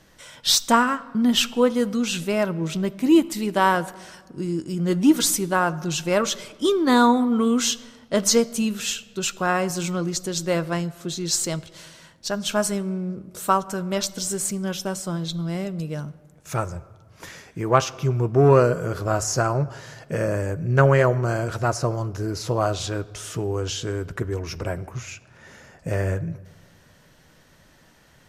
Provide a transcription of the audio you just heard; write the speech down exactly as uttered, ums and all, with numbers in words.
Está na escolha dos verbos, na criatividade e na diversidade dos verbos e não nos adjetivos dos quais os jornalistas devem fugir sempre. Já nos fazem falta mestres assim nas redações, não é, Miguel? Fazem. Eu acho que uma boa redação uh, não é uma redação onde só haja pessoas uh, de cabelos brancos. Uh,